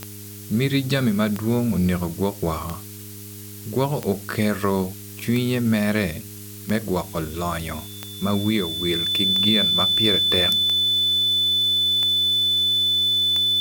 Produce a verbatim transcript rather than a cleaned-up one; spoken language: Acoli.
miti jami madwong oneko gwok woko. Gwoko oketo cwinye mere me gwoko lonyo ma wiye owil ki gin ma pire tek.